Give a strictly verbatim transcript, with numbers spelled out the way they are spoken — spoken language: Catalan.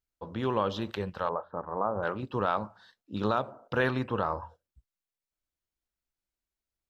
biològic entre la serralada litoral i la prelitoral.